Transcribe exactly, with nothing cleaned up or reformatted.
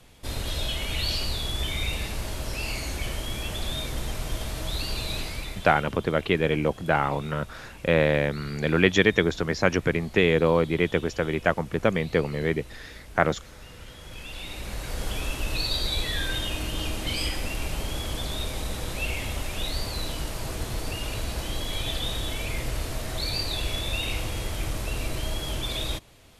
Poteva chiedere il lockdown. Eh, lo leggerete questo messaggio per intero e direte questa verità completamente, come vede caro